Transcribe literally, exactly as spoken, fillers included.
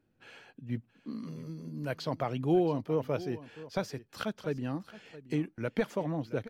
du mmh, accent parigot, un peu, enfin c'est ça c'est très très bien. Et la performance